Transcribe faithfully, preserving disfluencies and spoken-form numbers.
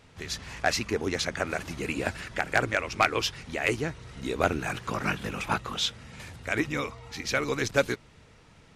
Así que voy a sacar la artillería, cargarme a los malos y a ella llevarla al corral de los vacos. Cariño, si salgo de esta... Te...